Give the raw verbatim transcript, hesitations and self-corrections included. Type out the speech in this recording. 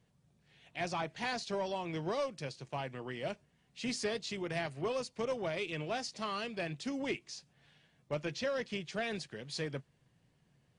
As I passed her along the road, testified Maria, she said she would have Willis put away in less time than two weeks. But the Cherokee transcripts say the